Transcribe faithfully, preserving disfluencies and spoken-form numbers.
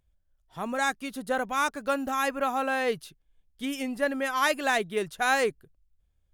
हमरा किछु जरबाक गन्ध आबि रहल अछि। की इंजनमे आगि लागि गेल छैक?